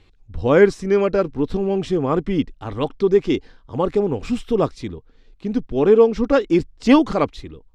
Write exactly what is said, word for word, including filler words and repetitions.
ভয়ের সিনেমাটার প্রথম অংশে মারপিট আর রক্ত দেখে আমার কেমন অসুস্থ লাগছিল, কিন্তু পরের অংশটা এর চেয়েও খারাপ ছিল।